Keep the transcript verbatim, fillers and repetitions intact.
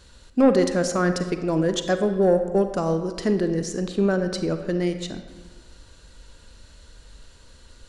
Nor did her scientific knowledge ever warp or dull the tenderness and humanity of her nature.